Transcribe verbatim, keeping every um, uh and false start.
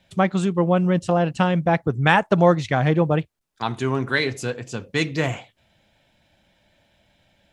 It's Michael Zuber, one rental at a time, back with Matt, the mortgage guy. How you doing, buddy? I'm doing great. It's a it's a big day.